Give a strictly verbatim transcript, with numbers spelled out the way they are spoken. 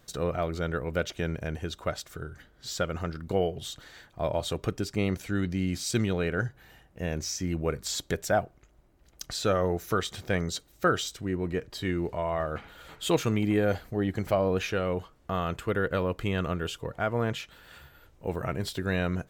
Alexander Ovechkin and his quest for seven hundred goals. I'll also put this game through the simulator and see what it spits out. So first things first, we will get to our social media where you can follow the show on Twitter, L O P N underscore Avalanche, over on Instagram